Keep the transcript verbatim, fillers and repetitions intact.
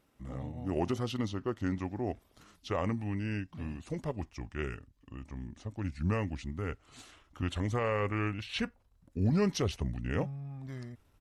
네. 어. 어제 사실은 제가 개인적으로 제 아는 분이 그 송파구 쪽에 좀 사건이 유명한 곳인데 그 장사를 십오 년째 하시던 분이에요. 음, 네.